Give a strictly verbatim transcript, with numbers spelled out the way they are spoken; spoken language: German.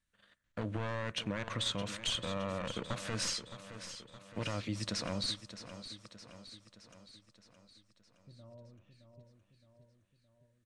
Word, Microsoft, äh, Office, oder wie sieht das aus? Genau.